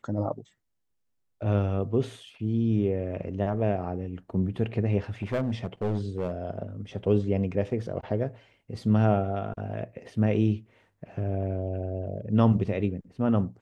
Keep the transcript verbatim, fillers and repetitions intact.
ممكن العبه. آه بص، في آه، لعبة على الكمبيوتر كده، هي خفيفة، مش هتعوز آه مش هتعوز يعني جرافيكس أو حاجة. اسمها آه اسمها إيه؟ آه نمب تقريبا، اسمها نمب.